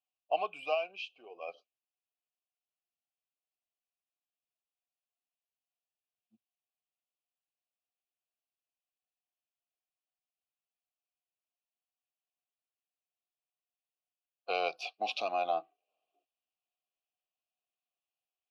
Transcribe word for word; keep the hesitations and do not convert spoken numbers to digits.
Ama düzelmiş diyorlar. Evet, muhtemelen.